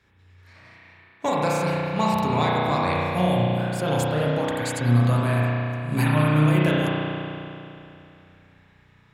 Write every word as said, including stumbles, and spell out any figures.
On tässä mahtunut aika paljon. On. Selostajien podcast, sanotaan näin. Me olemme itse